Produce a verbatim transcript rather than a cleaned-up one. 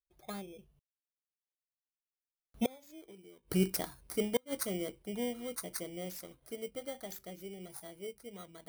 pwani. Mwezi uliopita, kimbunga chenye nguvu cha Cheneso kilipiga kaskazini mashariki mwa